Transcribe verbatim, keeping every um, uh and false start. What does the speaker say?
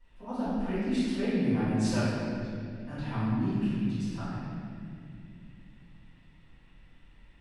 What a pretty string you have encircled, and how neatly it is tied.